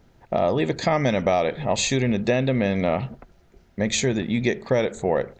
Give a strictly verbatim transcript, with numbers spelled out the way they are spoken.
uh, leave a comment about it. I'll shoot an addendum and uh, make sure that you get credit for it.